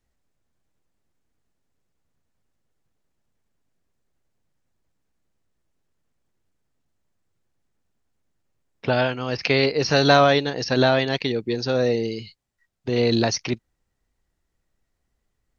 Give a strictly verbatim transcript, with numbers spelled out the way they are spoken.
Claro, no, es que esa es la vaina, esa es la vaina que yo pienso de, de la escritura